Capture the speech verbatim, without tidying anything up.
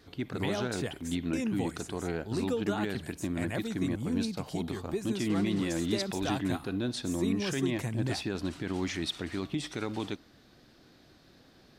И продолжают гибнуть люди, которые злоупотребляют спиртными напитками в местах отдыха. Но, тем не менее, есть положительные тенденции на уменьшение. Это связано в первую очередь с профилактической работой.